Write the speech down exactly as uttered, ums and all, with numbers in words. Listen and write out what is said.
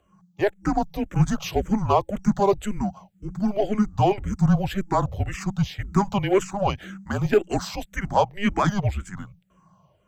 একটা মাত্র প্রজেক্ট সফল না করতে পারার জন্য উপর মহলের দল ভেতরে বসে তার ভবিষ্যতের সিদ্ধান্ত নেওয়ার সময় ম্যানেজার অস্বস্তির ভাব নিয়ে বাইরে বসেছিলেন।